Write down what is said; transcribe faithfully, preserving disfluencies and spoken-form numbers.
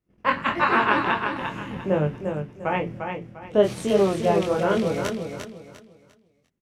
No, no, fine, fine, fine. Let's see what we got going on.